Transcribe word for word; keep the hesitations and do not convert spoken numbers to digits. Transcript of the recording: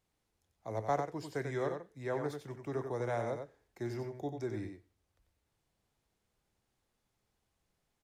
A la part posterior hi ha una estructura quadrada que és un cup de vi.